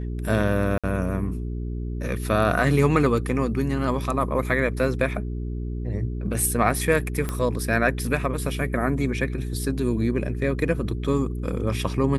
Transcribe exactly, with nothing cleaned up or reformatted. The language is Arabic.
آه فاهلي هم اللي كانوا ودوني ان انا اروح العب. اول حاجه لعبتها سباحه، مم. بس ما عادش فيها كتير خالص يعني. لعبت سباحه بس عشان كان عندي مشاكل في الصدر والجيوب الانفيه وكده، فالدكتور آه، رشح لهم